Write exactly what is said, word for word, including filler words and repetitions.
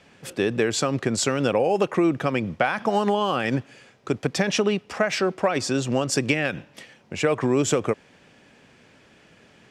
There's some concern that all the crude coming back online could potentially pressure prices once again. Michelle Caruso.